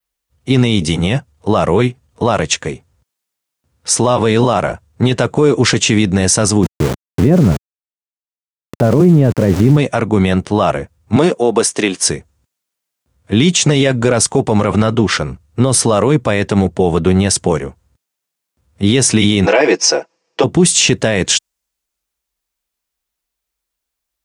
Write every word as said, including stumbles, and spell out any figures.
И наедине, Ларой, Ларочкой. Слава и Лара – не такое уж очевидное созвучие, верно? Второй неотразимый аргумент Лары – мы оба стрельцы. Лично я к гороскопам равнодушен, но с Ларой по этому поводу не спорю. Если ей нравится, то пусть считает, что